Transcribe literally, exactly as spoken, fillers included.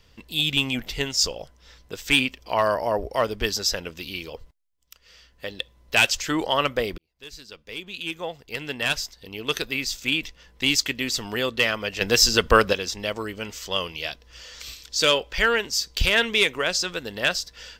eating utensil. The feet are, are, are the business end of the eagle. And that's true on a baby. This is a baby eagle in the nest, and you look at these feet, these could do some real damage, and this is a bird that has never even flown yet. So parents can be aggressive in the nest,